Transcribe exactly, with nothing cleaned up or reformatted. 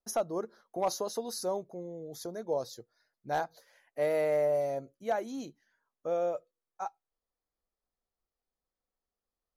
prestador com a sua solução, com o seu negócio, né? É, e aí, uh, a...